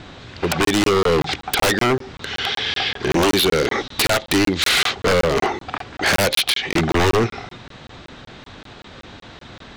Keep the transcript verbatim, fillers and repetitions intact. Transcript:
a video of Tiger, and he's a captive uh, hatched iguana.